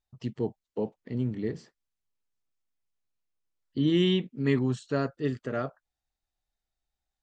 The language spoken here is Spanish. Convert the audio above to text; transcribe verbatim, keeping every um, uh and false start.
tipo pop en inglés. Y me gusta el trap,